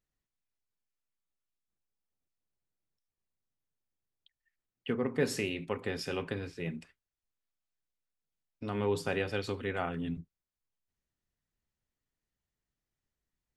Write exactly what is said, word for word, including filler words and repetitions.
Yo creo que sí, porque sé lo que se siente. No me gustaría hacer sufrir a alguien.